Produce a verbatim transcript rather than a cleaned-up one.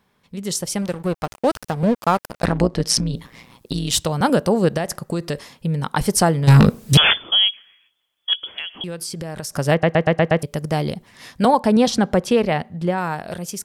видишь совсем другой подход к тому, как работают СМИ, и что она готова дать какую-то именно официальную от себя рассказать и так далее. Но, конечно, потеря для российского